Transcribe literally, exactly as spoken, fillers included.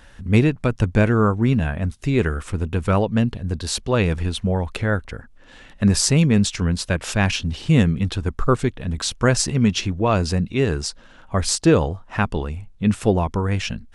made it but the better arena and theater for the development and the display of his moral character, and the same instruments that fashioned him into the perfect and express image he was and is are still, happily, in full operation.